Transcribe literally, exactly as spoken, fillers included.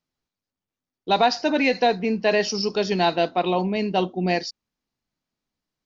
La vasta varietat d'interessos ocasionada per l'augment del comerç